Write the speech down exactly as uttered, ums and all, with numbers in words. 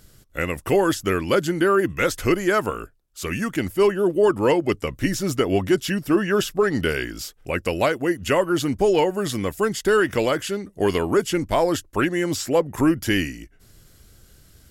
And of course, their legendary best hoodie ever. So you can fill your wardrobe with the pieces that will get you through your spring days, like the lightweight joggers and pullovers in the French Terry collection or the rich and polished premium Slub Crew tee.